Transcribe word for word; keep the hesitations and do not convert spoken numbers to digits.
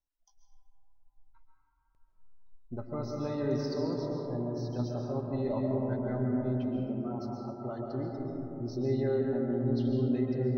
The first layer is source, and it's just a copy of the background image with the mask applied to it. This layer can be useful later